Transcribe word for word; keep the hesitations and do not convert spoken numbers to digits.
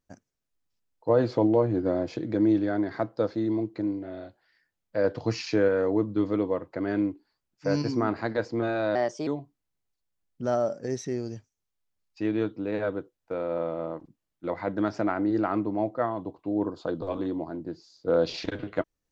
كويس والله، ده شيء جميل يعني. حتى في ممكن آه، آه، تخش ويب ديفلوبر كمان، فتسمع عن امم حاجة اسمها سيو. لا، ايه سيو دي؟ سيو دي اللي هي بت آه، لو حد مثلا عميل عنده موقع، دكتور، صيدلي، مهندس، آه، شركة